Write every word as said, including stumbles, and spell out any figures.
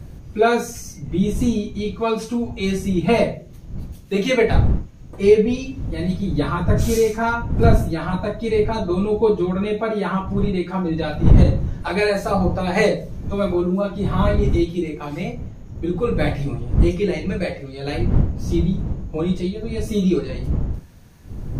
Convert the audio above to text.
Plus B C equals to ए सी है। देखिए बेटा, ए बी यानी कि यहां तक की रेखा प्लस यहां तक की रेखा, दोनों को जोड़ने पर यहां पूरी रेखा मिल जाती है। अगर ऐसा होता है तो मैं बोलूंगा कि हाँ ये एक ही रेखा में बिल्कुल बैठी हुई है, एक ही लाइन में बैठी हुई है, लाइन सीधी होनी चाहिए तो ये सीधी हो जाएगी।